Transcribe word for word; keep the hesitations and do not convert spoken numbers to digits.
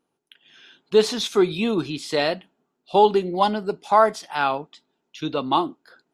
"This is for you," he said, holding one of the parts out to the monk.